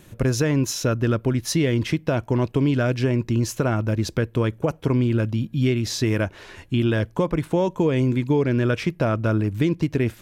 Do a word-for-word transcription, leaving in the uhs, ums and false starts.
Presenza della polizia in città con ottomila agenti in strada rispetto ai quattromila di ieri sera. Il coprifuoco è in vigore nella città dalle ventitré